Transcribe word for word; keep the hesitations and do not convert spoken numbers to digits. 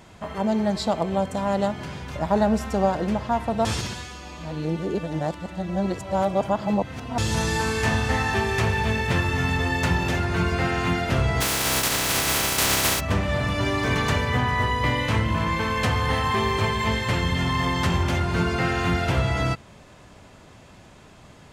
عملنا إن شاء الله تعالى على مستوى المحافظة المجلس رحمه